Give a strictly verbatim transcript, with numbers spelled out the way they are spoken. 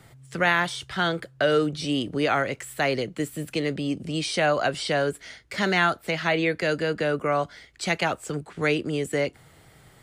Thrash Punk O G. We are excited. This is going to be the show of shows. Come out, say hi to your Go, Go, Go girl. Check out some great music.